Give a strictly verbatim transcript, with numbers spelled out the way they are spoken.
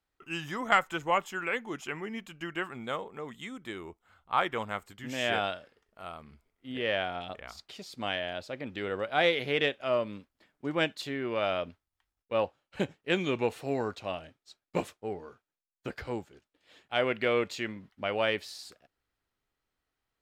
You have to watch your language, and we need to do different. No, no, you do. I don't have to do yeah. shit. Um, yeah, yeah. Kiss my ass. I can do whatever. I hate it. Um, we went to, uh, well, in the before times, before the COVID, I would go to my wife's